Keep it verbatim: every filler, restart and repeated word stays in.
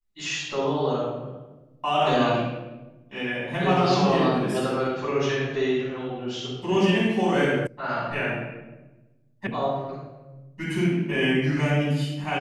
İş dalı olarak mı? Arama. Eğer e, hem arama yıldızı falan ya diyebiliriz. da böyle projenin değeri mi oluyorsun? Projenin koru, evet. Ha, Yani anladım. bütün e, güvenlik, her